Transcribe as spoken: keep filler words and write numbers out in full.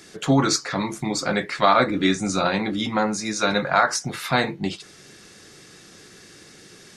Todeskampf muss eine Qual gewesen sein, wie man sie seinem ärgsten Feind nicht